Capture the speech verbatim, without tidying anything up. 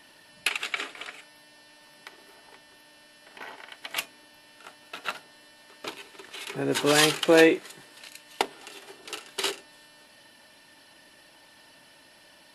And a blank plate.